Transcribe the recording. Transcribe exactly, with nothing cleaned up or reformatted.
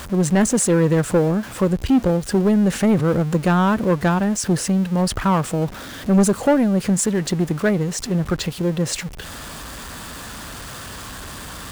It was necessary, therefore, for the people to win the favor of the god or goddess who seemed most powerful, and was accordingly considered to be the greatest in a particular district.